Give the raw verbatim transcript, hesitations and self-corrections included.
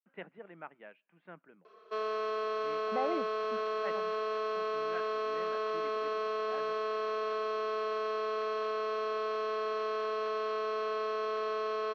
interdire les mariages, tout simplement. Et bah oui. elle continua tout de même à célébrer des mariages.